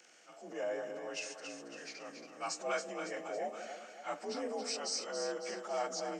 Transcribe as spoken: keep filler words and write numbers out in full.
Kubie, jak byłeś w tym jeszcze nastoletnim wieku, później był przez kilka lat